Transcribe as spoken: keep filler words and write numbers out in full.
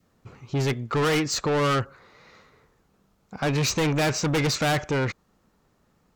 He's a great scorer. I just think that's the biggest factor.